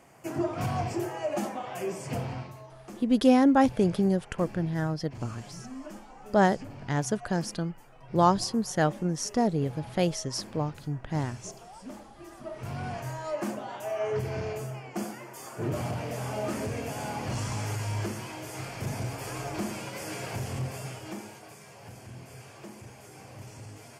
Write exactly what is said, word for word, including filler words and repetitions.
He began by thinking of Torpenhow's advice, but, as of custom, lost himself in the study of the faces flocking past.